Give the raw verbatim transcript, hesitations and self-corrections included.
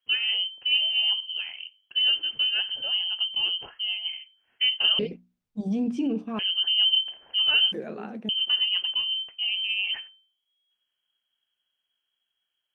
已经进化了。